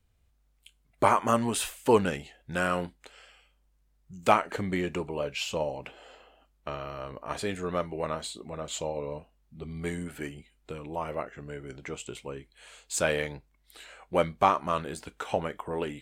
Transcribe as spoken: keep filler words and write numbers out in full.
Batman was funny. Now, that can be a double-edged sword. Um, I seem to remember when I, when I saw the movie, the live-action movie, the Justice League, saying, when Batman is the comic relief,